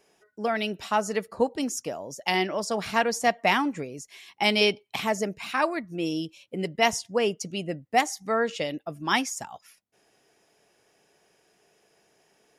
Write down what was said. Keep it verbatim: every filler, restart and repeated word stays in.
learning positive coping skills and also how to set boundaries. And it has empowered me in the best way to be the best version of myself.